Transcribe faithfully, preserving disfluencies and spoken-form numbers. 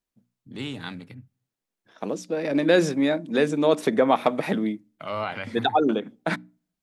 ليه يا عم كده؟ خلاص بقى يعني لازم يعني لازم نقعد في الجامعة حبة حلوين. اه على بنعلم.